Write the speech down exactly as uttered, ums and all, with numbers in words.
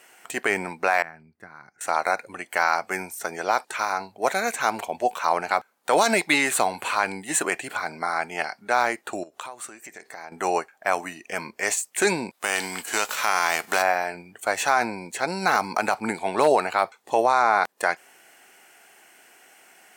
ที่เป็นแบรนด์จากสหรัฐอเมริกาเป็นสัญลักษณ์ทางวัฒนธรรมของพวกเขานะครับแต่ว่าในปีสองพันยี่สิบเอ็ดที่ผ่านมาเนี่ยได้ถูกเข้าซื้อกิจการโดย แอล วี เอ็ม เอส ซึ่งเป็นเครือข่ายแบรนด์แฟชั่นชั้นนำอันดับหนึ่งของโลกนะครับเพราะว่าจาก